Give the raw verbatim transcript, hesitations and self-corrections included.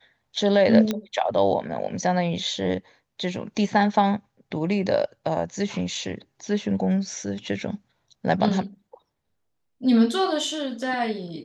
之类的，就会嗯找到我们。我们相当于是这种第三方独立的呃咨询师、咨询公司这种来帮他们。嗯，你们做的是在以